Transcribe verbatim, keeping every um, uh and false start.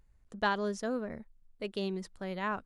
The battle is over. The game is played out.